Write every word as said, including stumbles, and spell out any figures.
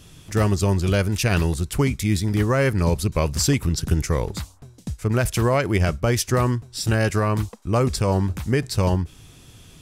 Drumazon's eleven channels are tweaked using the array of knobs above the sequencer controls. From left to right we have bass drum, snare drum, low tom, mid tom,